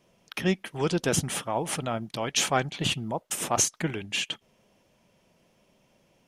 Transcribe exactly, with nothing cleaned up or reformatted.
Weltkrieg wurde dessen Frau von einem deutschfeindlichen Mob fast gelyncht.